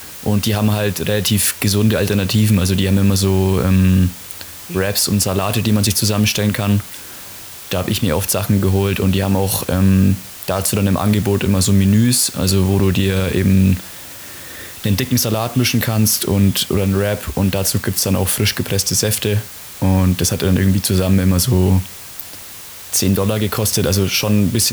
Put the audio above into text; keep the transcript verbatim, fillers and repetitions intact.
Und die haben halt relativ gesunde Alternativen. Also die haben immer so ähm, Wraps und Salate, die man sich zusammenstellen kann. Da habe ich mir oft Sachen geholt und die haben auch ähm, dazu dann im Angebot immer so Menüs, also wo du dir eben einen dicken Salat mischen kannst und oder einen Wrap und dazu gibt es dann auch frisch gepresste Säfte und das hat dann irgendwie zusammen immer so zehn Dollar gekostet, also schon ein bisschen